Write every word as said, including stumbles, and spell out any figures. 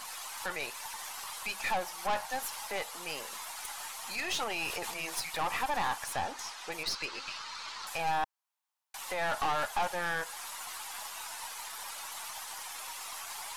for me. Because what does fit mean? Usually it means you don't have an accent when you speak, and there are other